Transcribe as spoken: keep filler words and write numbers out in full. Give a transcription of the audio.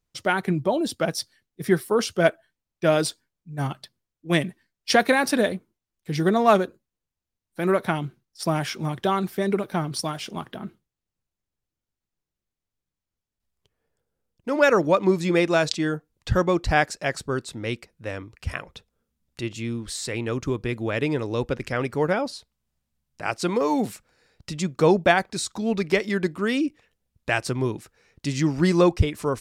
back in bonus bets if your first bet does not win. Check it out today because you're going to love it. FanDuel.com slash locked on. FanDuel.com slash locked on. No matter what moves you made last year, TurboTax experts make them count. Did you say no to a big wedding and elope at the county courthouse? That's a move. Did you go back to school to get your degree? That's a move. Did you relocate for a